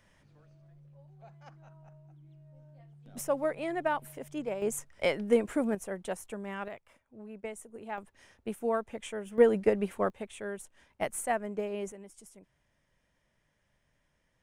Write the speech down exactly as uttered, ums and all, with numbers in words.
So we're in about fifty days. It, the improvements are just dramatic. We basically have before pictures, really good before pictures at seven days, and it's just